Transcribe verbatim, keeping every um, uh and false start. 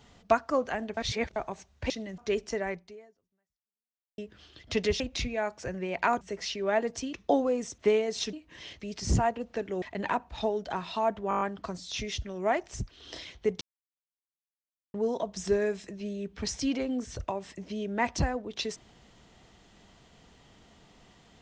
buckled under pressure of patient and dated ideas of traditional patriarchs and their out sexuality. Always theirs should be to side with the law and uphold our hard-won constitutional rights. The will observe the proceedings of the matter, which is